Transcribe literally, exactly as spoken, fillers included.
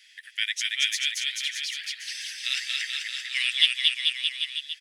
Acrobatics, acrobatics, acrobatics, acrobatics.